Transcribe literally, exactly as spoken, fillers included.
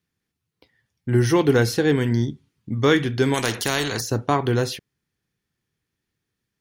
Le jour de la cérémonie, Boyd demande à Kyle sa part de l'assurance.